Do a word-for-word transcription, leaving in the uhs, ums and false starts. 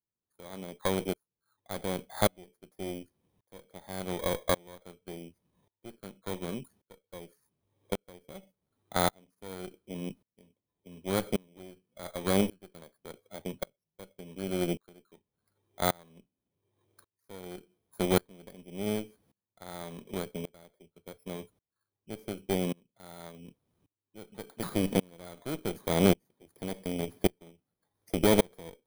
So I know colleges, I don't have the expertise to, to handle a, a lot of the different problems that face, that face us. Uh, and so in, in, in working with uh, a range of different experts, I think that's, that's been really, really critical. Um, so, so working with engineers, um, working with I T professionals, this has been um, the, the, the key thing that our group has done is, is connecting these people together to,